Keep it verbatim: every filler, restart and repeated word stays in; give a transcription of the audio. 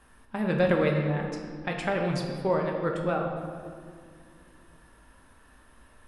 I have a better way than that. I tried it once before and it worked well.